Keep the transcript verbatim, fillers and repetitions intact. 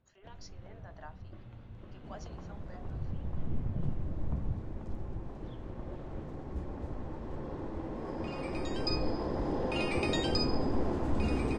sofrir un accident de tràfic que quasi li fa un perdre el fill.